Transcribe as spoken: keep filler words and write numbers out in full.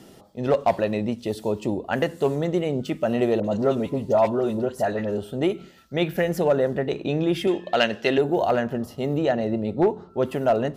ఇందులో అప్లై అనేది చేసుకోవచ్చు. అంటే తొమ్మిది నుంచి పన్నెండు వేల మధ్యలో మీకు జాబ్లో ఇందులో శాలరీ అనేది వస్తుంది. మీకు ఫ్రెండ్స్ వాళ్ళు ఏమిటంటే ఇంగ్లీషు అలానే తెలుగు అలానే ఫ్రెండ్స్ హిందీ అనేది మీకు వచ్చి ఉండాలని